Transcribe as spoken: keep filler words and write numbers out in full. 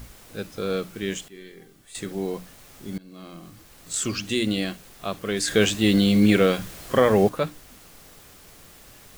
Это прежде всего именно суждение о происхождении мира пророка.